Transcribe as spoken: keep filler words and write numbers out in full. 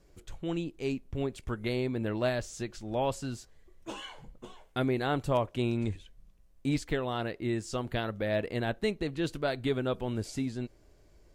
twenty-eight points per game in their last six losses. I mean, I'm talking East Carolina is some kind of bad, and I think they've just about given up on the season.